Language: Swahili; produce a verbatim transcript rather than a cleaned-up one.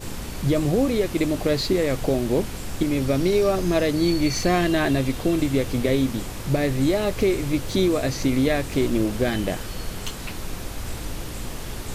Jamhuri ya Kidemokrasia ya Kongo imevamiwa mara nyingi sana na vikundi vya kigaidi, baadhi yake vikiwa asili yake ni Uganda.